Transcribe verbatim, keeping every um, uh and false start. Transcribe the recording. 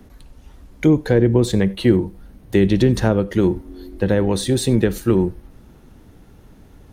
Two caribous in a queue, they didn't have a clue that I was using their flue.